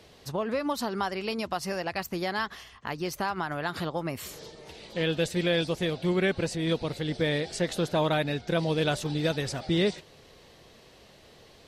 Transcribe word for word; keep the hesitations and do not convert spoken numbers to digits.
Volvemos al madrileño Paseo de la Castellana. Allí está Manuel Ángel Gómez. El desfile del doce de octubre, presidido por Felipe sexto, está ahora en el tramo de las unidades a pie.